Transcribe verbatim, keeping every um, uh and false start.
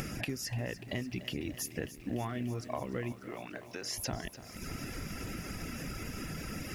Gibbs' head indicates that wine was already grown at this time.